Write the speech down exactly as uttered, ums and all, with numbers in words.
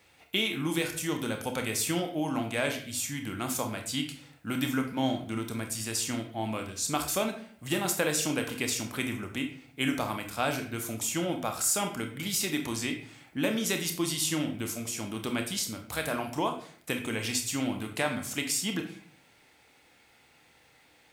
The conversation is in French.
et l'ouverture de la propagation au langage issu de l'informatique, le développement de l'automatisation en mode smartphone via l'installation d'applications prédéveloppées et le paramétrage de fonctions par simple glisser-déposer, la mise à disposition de fonctions d'automatisme prêtes à l'emploi, telles que la gestion de cam flexible,